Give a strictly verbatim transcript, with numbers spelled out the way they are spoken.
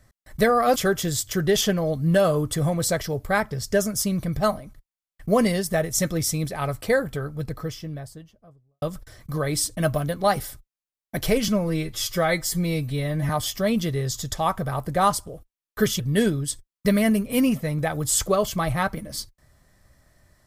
There are other churches' traditional no to homosexual practice doesn't seem compelling. One is that it simply seems out of character with the Christian message of love, grace, and abundant life. Occasionally, it strikes me again how strange it is to talk about the gospel, Christian news, demanding anything that would squelch my happiness.